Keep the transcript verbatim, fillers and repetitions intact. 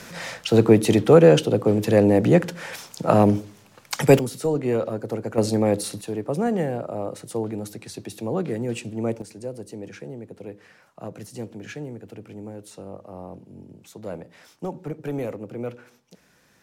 что такое территория, что такое материальный объект. Поэтому социологи, которые как раз занимаются теорией познания, социологи на стыке с эпистемологией, они очень внимательно следят за теми решениями, которые, прецедентными решениями, которые принимаются судами. Ну, при, пример, например,